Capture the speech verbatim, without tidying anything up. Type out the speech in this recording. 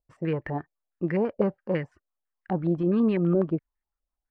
света. гэ эф эс. Объединение многих